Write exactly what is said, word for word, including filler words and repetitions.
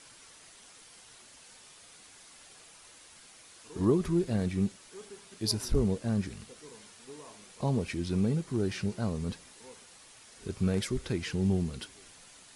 Rotary engine is a thermal engine. Armature is the main operational element that makes rotational movement.